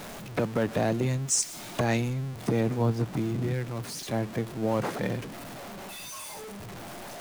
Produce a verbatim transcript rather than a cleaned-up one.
The battalion's time there was a period of static warfare.